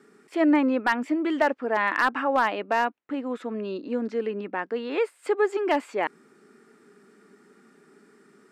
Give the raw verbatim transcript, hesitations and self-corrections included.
चेन्नाईनि बांसिन बिल्डारफोरा आबहावा एबा फैगौ समनि इयुन जोलैनि बागै एसेबो जिंगासिया।